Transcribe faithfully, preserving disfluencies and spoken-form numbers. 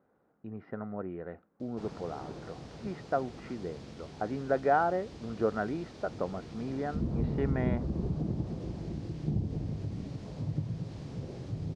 iniziano a morire uno dopo l'altro. Chi sta uccidendo? Ad indagare un giornalista, Thomas Millian, insieme